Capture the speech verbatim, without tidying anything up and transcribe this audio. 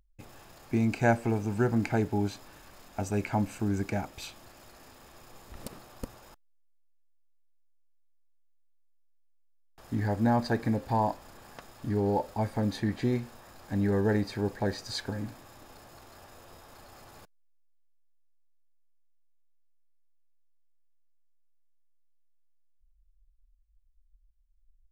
being careful of the ribbon cables as they come through the gaps. You have now taken apart your iPhone two G and you are ready to replace the screen.